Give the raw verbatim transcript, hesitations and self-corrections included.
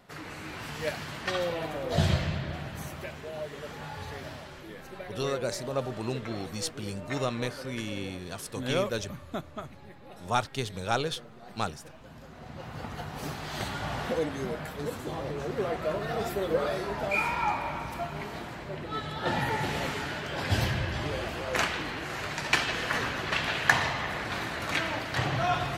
Που τότε τα καστήματα που πουλούν που τη σπιλιγκούδα μέχρι αυτοκίνητα και βάρκες μεγάλες, μάλιστα.